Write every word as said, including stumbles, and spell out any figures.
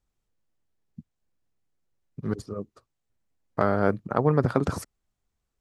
بالظبط. فأول ما دخلت